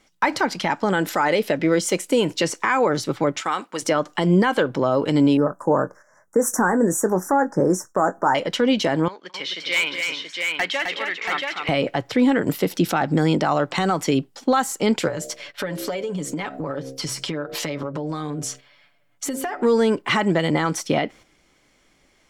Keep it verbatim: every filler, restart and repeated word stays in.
I talked to Kaplan on Friday, February sixteenth, just hours before Trump was dealt another blow in a New York court, this time in the civil fraud case brought by Attorney General Letitia James. A judge ordered Trump to pay a three hundred fifty-five million dollars penalty plus interest for inflating his net worth to secure favorable loans. Since that ruling hadn't been announced yet,